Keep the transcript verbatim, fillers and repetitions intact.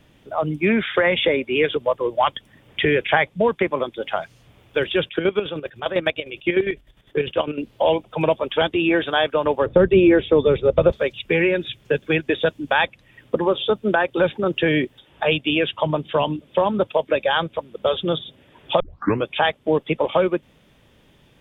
on new, fresh ideas of what we want to attract more people into the town. There's just two of us on the committee, Mickey McHugh, who's done all coming up on twenty years, and I've done over thirty years, so there's a bit of experience that we'll be sitting back. But we're sitting back listening to ideas coming from, from the public and from the business, how we attract more people, how we